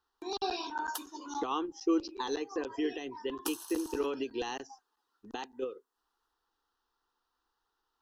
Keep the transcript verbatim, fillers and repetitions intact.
Tom shoots Alex a few times, then kicks him through the glass back door.